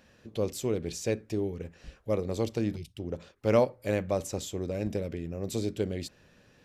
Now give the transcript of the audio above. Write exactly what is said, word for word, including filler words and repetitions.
al sole per sette ore, guarda, una sorta di tortura, però ne è valsa assolutamente la pena. Non so se tu hai mai visto.